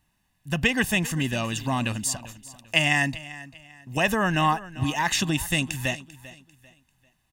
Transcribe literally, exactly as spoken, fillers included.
The bigger thing for me, though, is Rondo himself. And whether or not we actually think that